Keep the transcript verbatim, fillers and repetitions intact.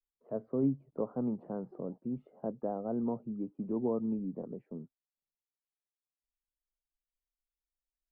کسایی که تا همین چند سال پیش حداقل ماهی یکی دو بار می‌دیدمشون.